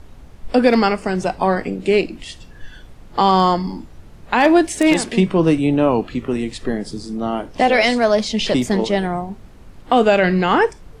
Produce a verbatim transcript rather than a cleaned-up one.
a good amount of friends that are engaged. Um, I would say just people that you know, people that you experience. Is not that are in relationships people. in general. Oh, that are not?